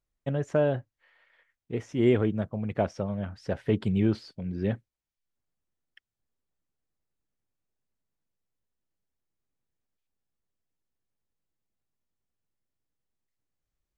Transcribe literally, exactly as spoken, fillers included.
essa, esse erro aí na comunicação, né? Essa fake news, vamos dizer.